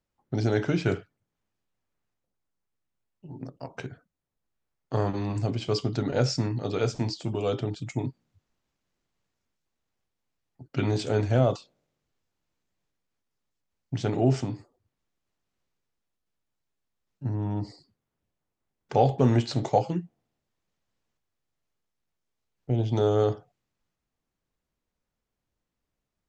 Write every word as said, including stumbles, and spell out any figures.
Bin ich in der Küche? Na, okay. Ähm, habe ich was mit dem Essen, also Essenszubereitung zu tun? Bin ich ein Herd? Bin ich ein Ofen? Hm, braucht man mich zum Kochen? Bin ich eine,